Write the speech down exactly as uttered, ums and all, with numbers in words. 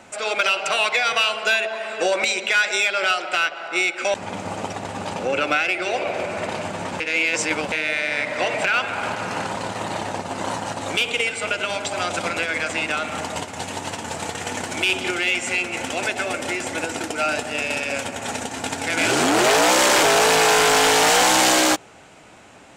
Står mellan Tage Avander och Mika Eloranta i kom. Och de är igång. Kom fram. Micke Nilsson är dragsten alltså på den högra sidan. Mikroracing, Tommy Törnqvist med den stora eh,